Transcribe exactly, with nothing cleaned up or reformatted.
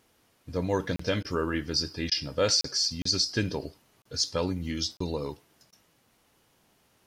The more contemporary Visitation of Essex uses Tyndall, a spelling used below.